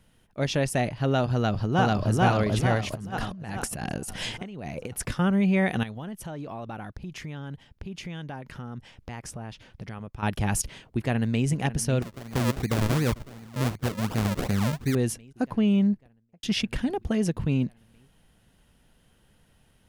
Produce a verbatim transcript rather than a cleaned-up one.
Or should I say, hello, hello, hello, hello as hello, Valerie Cherish from Comeback says. Anyway, it's Connor here, and I want to tell you all about our Patreon, patreon.com backslash the drama podcast. We've got an amazing episode who is a queen. Actually, she kind of plays a queen.